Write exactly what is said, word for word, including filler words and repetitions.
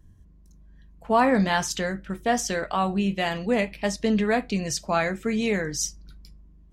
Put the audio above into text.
Choirmaster Professor Awie van Wyk has been directing this choir for years.